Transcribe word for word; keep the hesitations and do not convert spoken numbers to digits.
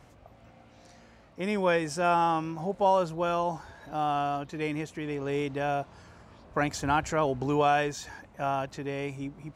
Anyways, um, hope all is well. Uh, today in history, they laid uh, Frank Sinatra, old Blue Eyes, uh, today. He, he